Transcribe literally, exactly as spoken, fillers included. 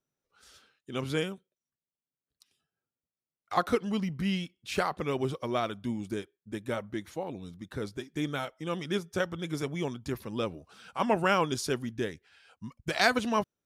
You know what I'm saying? I couldn't really be chopping up with a lot of dudes that that got big followings because they they not, you know what I mean? There's the type of niggas that we on a different level. I'm around this every day. The average motherfucker